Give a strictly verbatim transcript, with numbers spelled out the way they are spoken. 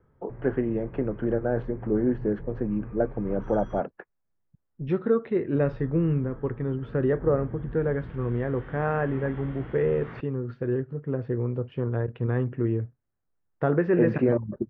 preferirían que no tuviera nada de esto incluido y ustedes conseguir la comida por aparte? Yo creo que la segunda, porque nos gustaría probar un poquito de la gastronomía local, ir a algún buffet, sí, nos gustaría, yo creo que la segunda opción, la de que nada incluido. Tal vez el desayuno, Entiendo.